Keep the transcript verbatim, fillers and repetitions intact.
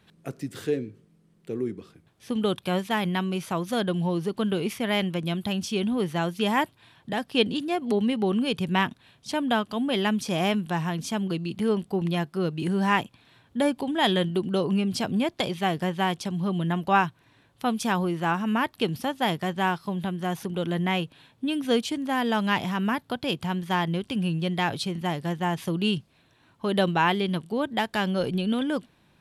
Xung đột kéo dài năm mươi sáu giờ đồng hồ giữa quân đội Israel và nhóm thánh chiến Hồi giáo Jihad đã khiến ít nhất bốn mươi bốn người thiệt mạng, trong đó có mười lăm trẻ em và hàng trăm người bị thương cùng nhà cửa bị hư hại. Đây cũng là lần đụng độ nghiêm trọng nhất tại Dải Gaza trong hơn một năm qua. Phong trào Hồi giáo Hamas kiểm soát Dải Gaza không tham gia xung đột lần này, nhưng giới chuyên gia lo ngại Hamas có thể tham gia nếu tình hình nhân đạo trên Dải Gaza xấu đi. Hội đồng Bảo an Liên Hợp Quốc đã ca ngợi những nỗ lực